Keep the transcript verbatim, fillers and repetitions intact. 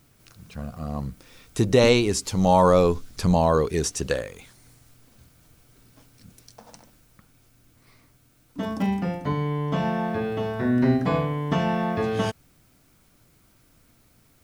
I'm trying to, um, today is tomorrow. Tomorrow is today.